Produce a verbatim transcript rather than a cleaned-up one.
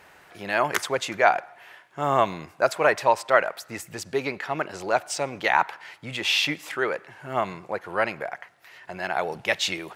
You know, it's what you got. Um, that's what I tell startups. This, this big incumbent has left some gap. You just shoot through it um, like a running back, and then I will get you